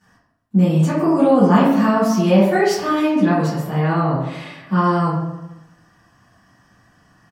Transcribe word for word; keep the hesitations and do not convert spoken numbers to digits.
네, 첫 곡으로 Lifehouse의 First Time 들어보셨어요. 아,